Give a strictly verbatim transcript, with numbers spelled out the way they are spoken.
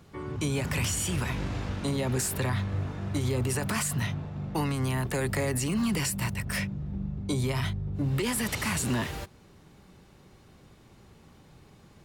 Я красива, я быстра, я безопасна. У меня только один недостаток. Я безотказна.